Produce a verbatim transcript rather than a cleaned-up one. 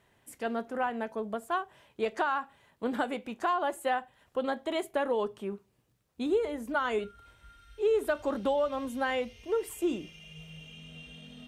Натуральна ковбаса, яка вона випікалася понад триста років. Її знають і за кордоном знають, ну всі.